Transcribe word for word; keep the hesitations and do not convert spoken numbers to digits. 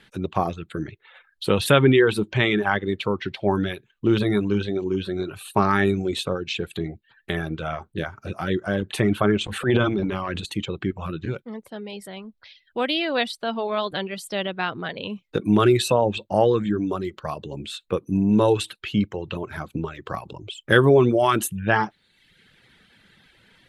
and the positive for me. So seven years of pain, agony, torture, torment, losing and losing and losing, and it finally started shifting. And uh, yeah, I, I obtained financial freedom, and now I just teach other people how to do it. That's amazing. What do you wish the whole world understood about money? That money solves all of your money problems, but most people don't have money problems. Everyone wants that